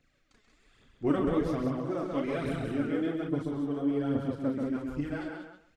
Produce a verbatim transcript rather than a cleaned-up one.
Bueno, pues hablamos de la actualidad. Ayer reunión del Consejo de Economía Fiscal y Financiera